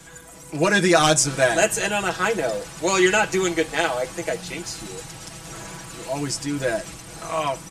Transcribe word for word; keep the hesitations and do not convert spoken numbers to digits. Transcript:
What are the odds of that? Let's end on a high note. Well, you're not doing good now. I think I jinxed you. You always do that. Oh.